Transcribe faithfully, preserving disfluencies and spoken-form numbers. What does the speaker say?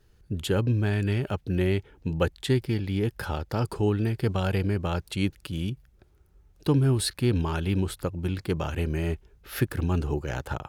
جب میں نے اپنے بچے کے لیے کھاتہ کھولنے کے بارے میں بات چیت کی تو میں اس کے مالی مستقبل کے بارے میں فکر مند ہو گیا تھا۔